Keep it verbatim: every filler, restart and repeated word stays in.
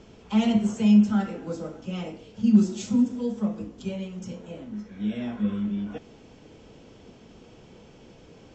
And at the same time, it was organic. He was truthful from beginning to end. Yeah, baby.